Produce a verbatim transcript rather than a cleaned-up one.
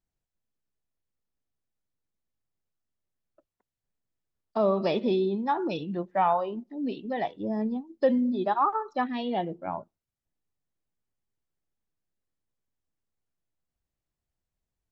Ừ, vậy thì nói miệng được rồi, nói miệng với lại ờ, nhắn tin gì đó cho hay là được rồi.